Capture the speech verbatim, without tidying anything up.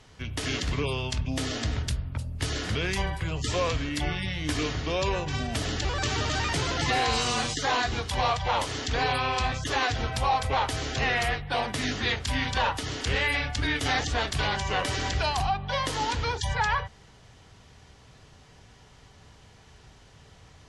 quebrando, nem pensar em ir andando. Dança do Copa, dança do Copa, é tão divertida, entre nessa dança, todo mundo sabe.